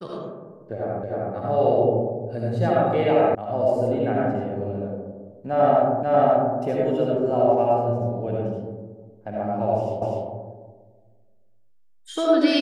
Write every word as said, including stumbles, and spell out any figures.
对啊，对啊，然后很像 A R，然后史丽兰结婚了，那那田馥甄不知道发生了什么问题，还蛮好奇。